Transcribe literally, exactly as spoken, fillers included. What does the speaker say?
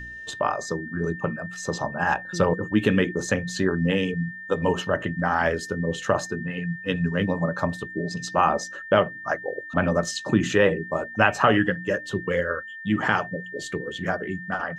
spot. So we really put an emphasis on that. So if we can make the Saint Cyr name the most recognized and most trusted name in New England when it comes to pools and spas, that would be my goal. I know that's cliche, but that's how you're going to get to where you have multiple stores. You have eight, nine,